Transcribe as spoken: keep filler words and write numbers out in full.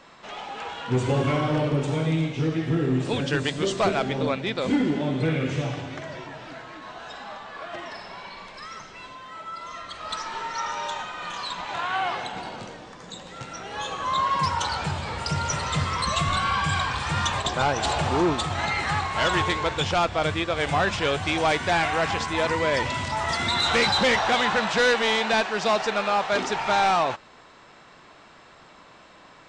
Oh, Jeremy Cruz pa, napituan dito. Nice move. Everything but the shot para dito kay Marcio. T Y Tang rushes the other way. Big pick coming from Jeremy, and that results in an offensive foul.